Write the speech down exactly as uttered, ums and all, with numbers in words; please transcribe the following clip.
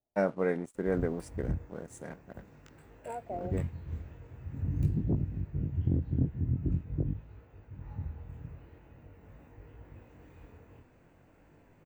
Ah, por el historial de búsqueda, puede ser. Ok. Okay.